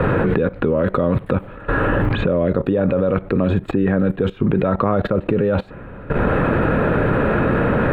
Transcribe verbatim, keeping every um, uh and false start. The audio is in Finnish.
tiettyä aikaa, mutta se on aika pientä verrattuna sit siihen, että jos sun pitää kahdeksalta kirjaa